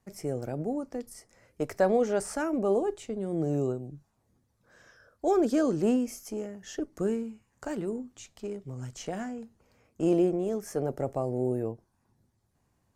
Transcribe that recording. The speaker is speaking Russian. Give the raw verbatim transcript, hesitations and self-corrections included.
хотел работать и к тому же сам был очень унылым. Он ел листья, шипы, колючки, молочай и ленился напропалую.